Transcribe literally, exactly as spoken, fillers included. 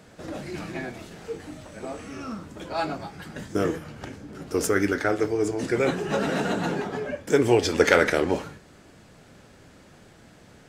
זהו. אתה רוצה להגיד לקהל דבר איזה מאוד קטן? תן וורד של דקה לקהל, בוא.